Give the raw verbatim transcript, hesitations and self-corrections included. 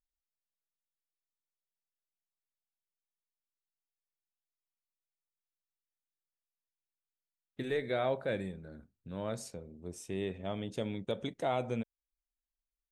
Que legal, Karina. Nossa, você realmente é muito aplicada, né?